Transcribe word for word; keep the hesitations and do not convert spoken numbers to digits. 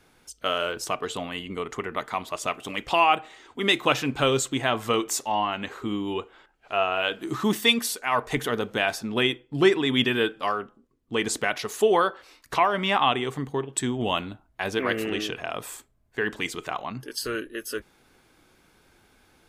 Uh, Slappers Only. You can go to twitter.com slash Slappers Only Pod. We make question posts. We have votes on who uh, who thinks our picks are the best. And late lately, we did a, our latest batch of four. Karamiya Audio from Portal two won, as it mm. rightfully should have. Very pleased with that one. It's a it's a